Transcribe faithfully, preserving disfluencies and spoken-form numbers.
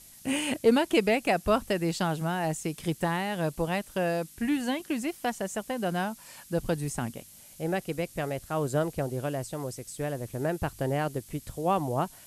Emma Québec apporte des changements à ses critères pour être plus inclusif face à certains donneurs de produits sanguins. Emma Québec permettra aux hommes qui ont des relations homosexuelles avec le même partenaire depuis trois mois